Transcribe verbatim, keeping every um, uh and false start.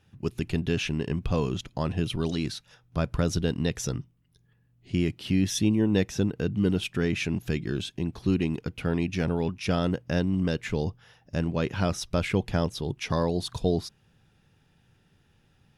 with the condition imposed on his release by President Nixon. He accused senior Nixon administration figures, including Attorney General John N. Mitchell and White House Special Counsel Charles Colson,